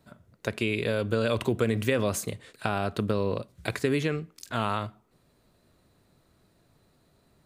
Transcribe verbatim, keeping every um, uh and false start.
taky byly odkoupeny dvě vlastně. A to byl Activision a